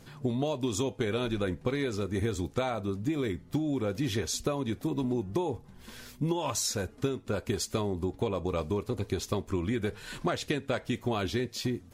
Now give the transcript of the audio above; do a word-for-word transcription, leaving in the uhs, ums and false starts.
O modus operandi da empresa, de resultados, de leitura, de gestão, de tudo mudou. Nossa, é tanta questão do colaborador, tanta questão para o líder. Mas quem está aqui com a gente